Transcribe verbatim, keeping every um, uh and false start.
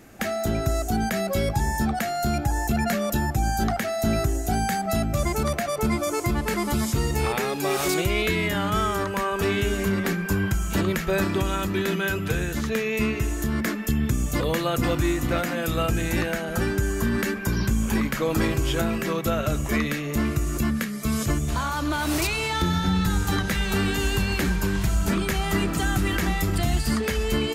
Imperdonabilimente sì, con la tua vita nella mia, ricominciando da qui. Mamma mia, inevitabilmente sì,